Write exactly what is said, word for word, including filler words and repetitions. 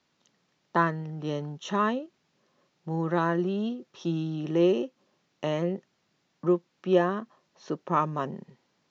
Tan Lian Chye Murali Pillai and Rubiah Suparman